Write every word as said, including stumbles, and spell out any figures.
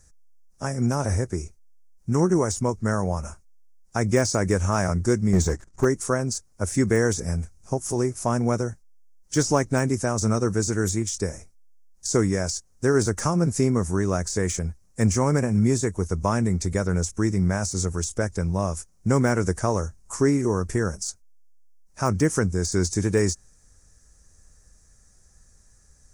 I am not a hippie. Nor do I smoke marijuana. I guess I get high on good music, great friends, a few bears and, hopefully, fine weather. Just like ninety thousand other visitors each day. So yes, there is a common theme of relaxation, enjoyment and music with the binding togetherness breathing masses of respect and love, no matter the color, creed or appearance. How different this is to today's